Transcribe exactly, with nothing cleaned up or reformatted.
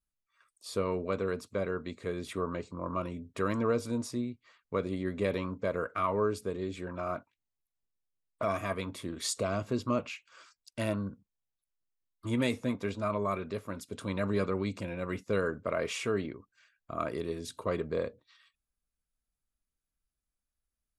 So whether it's better because you're making more money during the residency, whether you're getting better hours, that is, you're not uh, having to staff as much. And you may think there's not a lot of difference between every other weekend and every third, but I assure you uh, it is quite a bit.